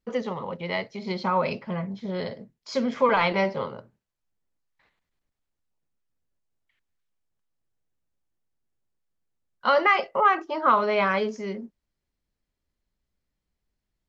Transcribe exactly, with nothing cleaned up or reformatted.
这种的，我觉得就是稍微可能就是吃不出来那种的。哦，那哇挺好的呀，意思